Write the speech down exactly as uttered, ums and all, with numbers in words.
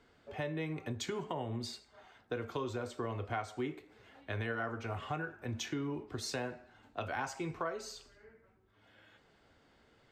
pending and two homes that have closed escrow in the past week, and they're averaging one hundred two percent of asking price.